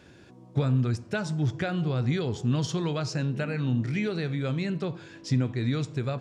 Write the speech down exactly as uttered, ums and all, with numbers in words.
Cuando estás buscando a Dios, no solo vas a entrar en un río de avivamiento, sino que Dios te va a